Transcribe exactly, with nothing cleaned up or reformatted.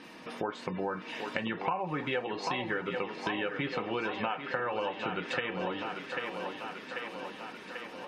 supports the board, and you'll probably be able to see here that the, the piece of wood is not parallel to the table.